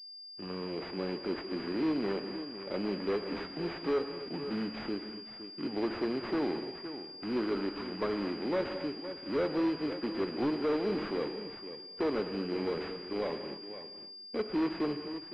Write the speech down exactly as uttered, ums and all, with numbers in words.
Но с моей точки зрения, они для искусства убийцы и больше ничего. Ежели в моей власти, я бы их из Петербурга выслал. Кто над ними власть славный? Ответим.